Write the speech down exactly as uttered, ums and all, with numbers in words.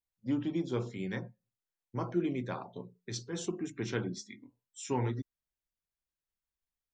di utilizzo affine, ma più limitato e spesso più specialistico. Sono i